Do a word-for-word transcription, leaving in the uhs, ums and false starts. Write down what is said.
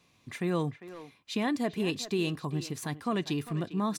Montreal. She earned her PhD in cognitive psychology from McMaster